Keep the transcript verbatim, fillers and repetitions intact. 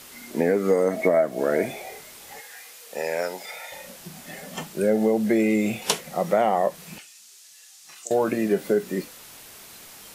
near the driveway, and there will be about forty to fifty